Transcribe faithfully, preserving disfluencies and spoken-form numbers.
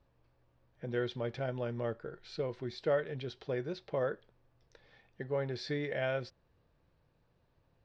And there's my timeline marker. So if we start and just play this part, you're going to see as